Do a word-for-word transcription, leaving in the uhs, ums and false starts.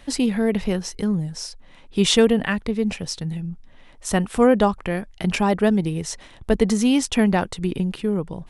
As he heard of his illness, he showed an active interest in him, sent for a doctor, and tried remedies, but the disease turned out to be incurable.